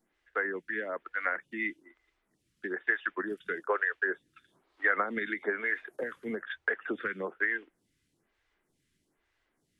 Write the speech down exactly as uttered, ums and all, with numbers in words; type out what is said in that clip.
στα οποία από την αρχή οι υπηρεσίες του Υπουργείου Εξωτερικών, οι οποίες, για να είμαι ειλικρινής, έχουν εξουθενωθεί.